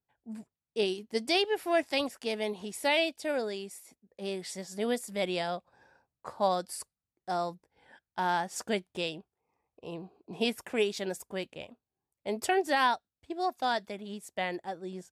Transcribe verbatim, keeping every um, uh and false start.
A, the day before Thanksgiving, he decided to release his, his newest video called uh, uh, Squid Game. His creation of Squid Game. And it turns out, people thought that he spent at least